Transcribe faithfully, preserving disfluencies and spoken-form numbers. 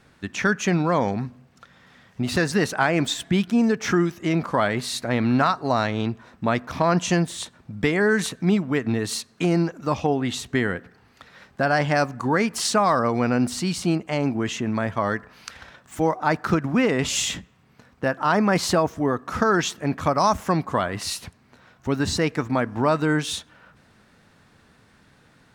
the church in Rome. And he says this, I am speaking the truth in Christ. I am not lying. My conscience bears me witness in the Holy Spirit that I have great sorrow and unceasing anguish in my heart. For I could wish that I myself were accursed and cut off from Christ for the sake of my brothers